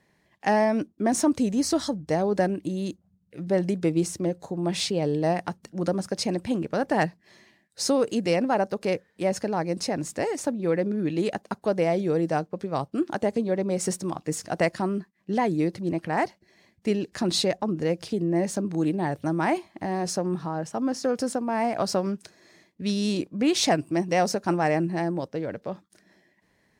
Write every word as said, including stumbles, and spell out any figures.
Um, men samtidig så hadde jeg jo den i veldig bevisst med kommersielle, at, hvordan man skal tjene penger på dette her. Så ideen var at, ok, jeg skal lage en tjeneste som gjør det mulig at akkurat det jeg gjør i dag på privaten, at jeg kan gjøre det mer systematisk, at jeg kan leie ut mine klær til kanskje andre kvinner som bor i nærheten av meg, eh, som har samme størrelse som meg, og som vi blir kjent med. Det også kan være en eh, måte å gjøre det på.